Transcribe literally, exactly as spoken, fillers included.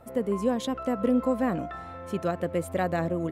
de ziua șaptea Brâncoveanu, situată pe strada Râul